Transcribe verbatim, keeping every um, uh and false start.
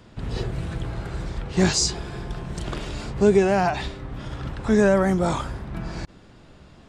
Yes. Look at that. Look at that rainbow.